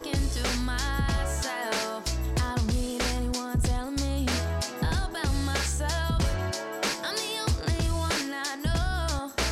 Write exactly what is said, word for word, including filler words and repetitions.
into myself. I don't need anyone telling me about myself. I'm the only one I know.